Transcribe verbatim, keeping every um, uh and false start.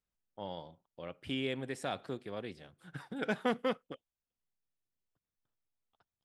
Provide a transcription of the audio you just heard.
うん。ほら、ピーエム でさ、空気悪いじゃん。